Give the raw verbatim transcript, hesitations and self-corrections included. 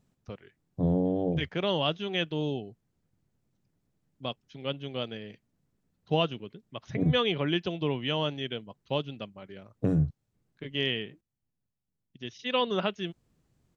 를 어, 근데 그런 와중에도 막 중간중간에 도와주거든? 막 응, 생명이 걸릴 정도로 위험한 일은 막 도와준단 말이야. 응, 그게 이제 싫어는 하지,